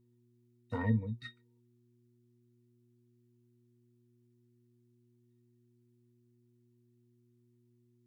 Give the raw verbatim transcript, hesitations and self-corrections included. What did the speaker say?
Ai, muito.